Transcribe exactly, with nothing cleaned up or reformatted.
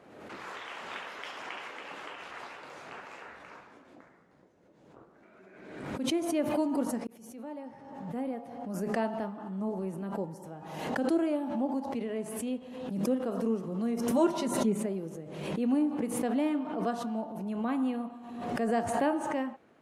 Участие в конкурсах и фестивалях дарят музыкантам новые знакомства, которые могут перерасти не только в дружбу, но и в творческие союзы. И мы представляем вашему вниманию казахстанско